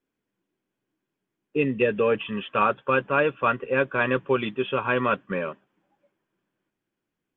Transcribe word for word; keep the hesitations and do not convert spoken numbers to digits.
In der Deutschen Staatspartei fand er keine politische Heimat mehr.